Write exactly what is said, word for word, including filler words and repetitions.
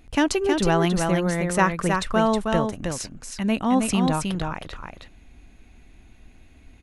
Counting, Counting the dwellings, the dwellings there were exactly, there were exactly twelve, twelve buildings, buildings, and they all, and they seemed, all seemed occupied.